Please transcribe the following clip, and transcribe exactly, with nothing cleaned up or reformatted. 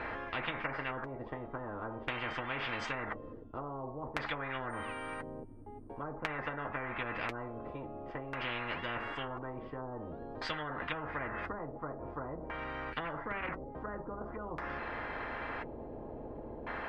I keep pressing L B to change player. I will change our formation instead. Oh, what is going on? My players are not very good, and I keep changing the formation. Someone, go Fred. Fred, Fred, Fred. Oh, Fred. Fred's got the skills.